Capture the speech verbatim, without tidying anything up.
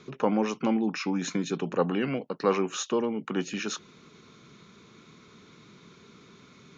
Это поможет нам лучше уяснить эту проблему, отложив в сторону политические